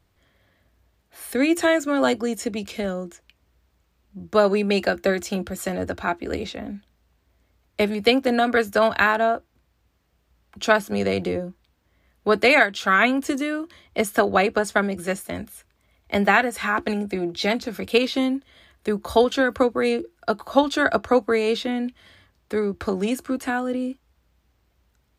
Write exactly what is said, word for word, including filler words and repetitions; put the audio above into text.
Three times more likely to be killed, but we make up thirteen percent of the population. If you think the numbers don't add up, trust me, they do. What they are trying to do is to wipe us from existence. And that is happening through gentrification, through culture appropriate, uh, culture appropriation, through police brutality.